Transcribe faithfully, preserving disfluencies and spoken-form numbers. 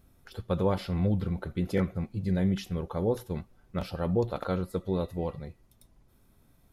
что под вашим мудрым, компетентным и динамичным руководством наша работа окажется плодотворной.